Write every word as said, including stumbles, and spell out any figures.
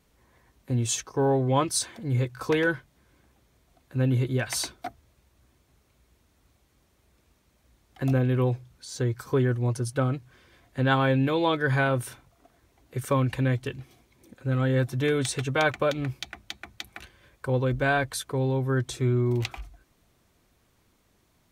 and you scroll once and you hit clear, and then you hit yes. And then it'll say cleared once it's done. And now I no longer have a phone connected. And then all you have to do is hit your back button, go all the way back, scroll over to